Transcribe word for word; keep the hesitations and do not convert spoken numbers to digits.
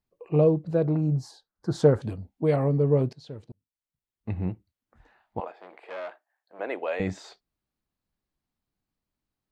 lope that leads to serfdom. We are on the road to serfdom. Mm-hmm. Well, I think uh, in many ways,